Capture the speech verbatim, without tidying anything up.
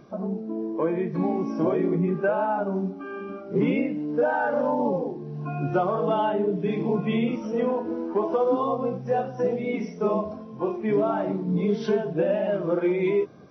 Ой, візьму свою гітару, гітару, загорлаю дику пісню, посоромиться все місто, поспіваю ні шедеври.